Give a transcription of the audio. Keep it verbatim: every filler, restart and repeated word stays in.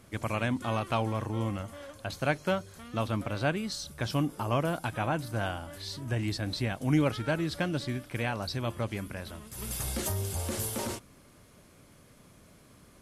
que parlarem a la taula rodona. Es tracta dels empresaris que són alhora acabats de, de llicenciar, universitaris que han decidit crear la seva pròpia empresa.